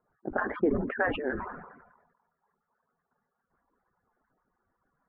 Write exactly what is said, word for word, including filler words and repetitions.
about hidden treasure.